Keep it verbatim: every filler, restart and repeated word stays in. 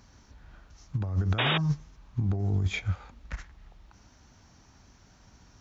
Богдан Булычев.